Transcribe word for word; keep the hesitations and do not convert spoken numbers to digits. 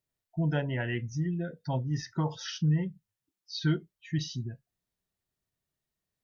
condamné à l'exil, tandis qu'Orchnais se suicide.